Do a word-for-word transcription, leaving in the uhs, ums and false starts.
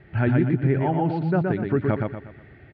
How you could pay almost nothing for cover.